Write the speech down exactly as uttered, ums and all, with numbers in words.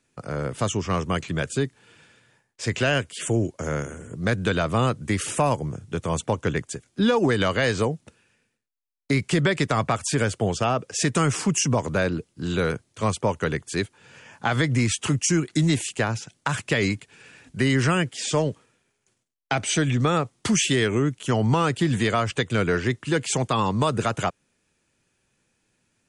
euh, face au changement climatique, c'est clair qu'il faut euh, mettre de l'avant des formes de transport collectif. Là où elle a raison, et Québec est en partie responsable, c'est un foutu bordel, le transport collectif, avec des structures inefficaces, archaïques, des gens qui sont absolument poussiéreux, qui ont manqué le virage technologique, puis là, qui sont en mode rattrapage.